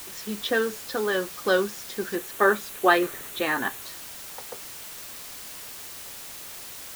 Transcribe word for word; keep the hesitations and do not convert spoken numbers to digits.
He chose to live close to his first wife, Janet.